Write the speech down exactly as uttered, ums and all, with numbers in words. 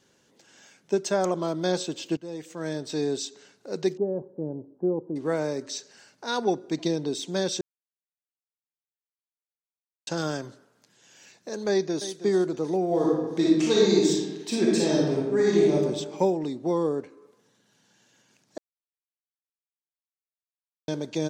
The title of my message today, friends, is uh, The Guest in Filthy Rags. I will begin this message time, and may the Spirit of the Lord be pleased to attend the reading of His holy word. And again,